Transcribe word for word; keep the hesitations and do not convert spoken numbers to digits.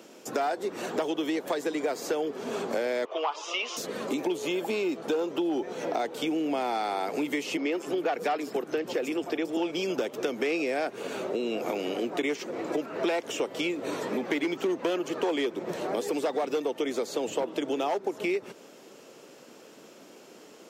Da rodovia que faz a ligação é, com Assis, inclusive dando aqui uma, um investimento num gargalo importante ali no trevo Olinda, que também é um, um, um trecho complexo aqui no perímetro urbano de Toledo. Nós estamos aguardando autorização só do tribunal, porque